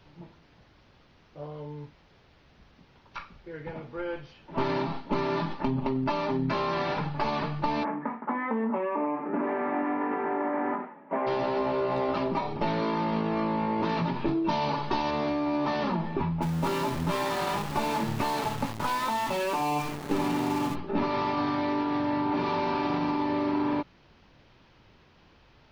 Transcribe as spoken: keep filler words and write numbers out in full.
Um, here again, the bridge.